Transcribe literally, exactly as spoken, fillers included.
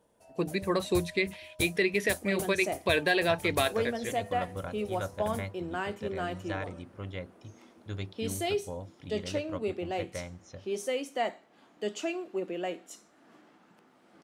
खुद भी थोड़ा सोच के एक तरीके से अपने ऊपर एक पर्दा लगा के बात कर सकते हैं। He says the train will be late. He says that the train will be late.